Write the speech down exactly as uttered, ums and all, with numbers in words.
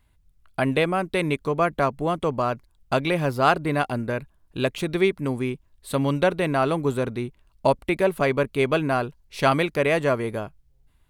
ਅੰਡੇਮਾਨ ਤੇ ਨਿਕੋਬਾਰ ਟਾਪੂਆਂ ਤੋਂ ਬਾਅਦ ਅਗਲੇ ਹਜ਼ਾਰ ਦਿਨਾਂ ਅੰਦਰ ਲਕਸ਼ਦ੍ਵੀਪ ਨੂੰ ਵੀ ਸਮੁੰਦਰ ਦੇ ਨਾਲੋਂ ਗੁਜਰਦੀ ਔਪਟੀਕਲ ਫਾਈਬਰ ਕੇਬਲ ਨਾਲ ਸ਼ਾਮਿਲ ਕਰਿਆ ਜਾਵੇਗਾ।